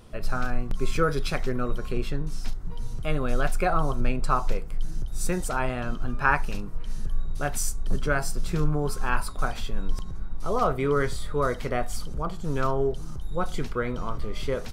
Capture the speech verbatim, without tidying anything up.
at a time. Be sure to check your notifications. Anyway, let's get on with the main topic. Since I am unpacking, let's address the two most asked questions. A lot of viewers who are cadets wanted to know what to bring onto the ship.